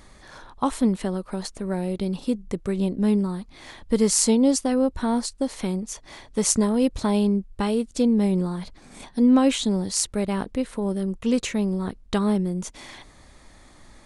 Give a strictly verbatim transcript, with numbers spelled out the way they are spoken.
often fell across the road and hid the brilliant moonlight, but as soon as they were past the fence, the snowy plain bathed in moonlight, and motionless spread out before them, glittering like diamonds,